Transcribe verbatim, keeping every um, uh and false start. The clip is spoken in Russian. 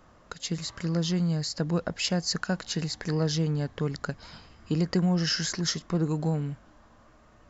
через приложение с тобой общаться как через приложение только или ты можешь услышать по другому